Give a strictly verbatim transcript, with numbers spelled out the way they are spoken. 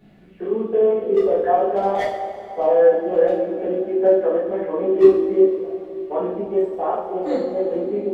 शुरू से इस सरकार का जो है जिस तरीके का कमिटमेंट होनी चाहिए उसके पॉलिसी के साथ वो नहीं थी।